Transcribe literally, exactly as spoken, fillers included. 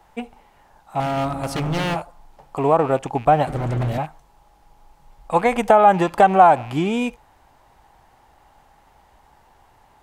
uh, asingnya keluar udah cukup banyak teman-teman ya. Oke, kita lanjutkan lagi.